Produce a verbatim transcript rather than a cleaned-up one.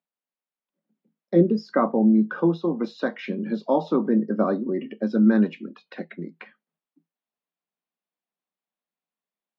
Endoscopic mucosal resection has also been evaluated as a management technique.